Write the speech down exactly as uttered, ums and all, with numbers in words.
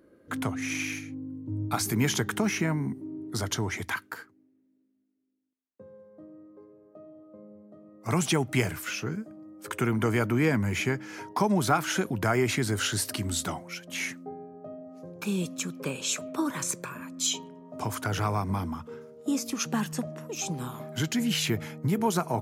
ktoś. A z tym jeszcze ktośem zaczęło się tak. Rozdział pierwszy, w którym dowiadujemy się, komu zawsze udaje się ze wszystkim zdążyć. Tyciu, Tesiu, pora spać, powtarzała mama. Jest już bardzo późno. Rzeczywiście, niebo za oknem